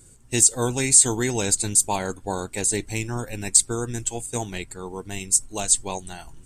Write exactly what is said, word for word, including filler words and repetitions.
His early Surrealist-inspired work as a painter and experimental filmmaker remains less well known.